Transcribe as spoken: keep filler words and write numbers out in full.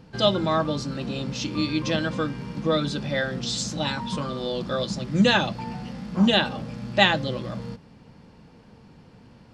It's all the marbles in the game. She, Jennifer grows up hair and just slaps one of the little girls. Like, no! No! Bad little girl.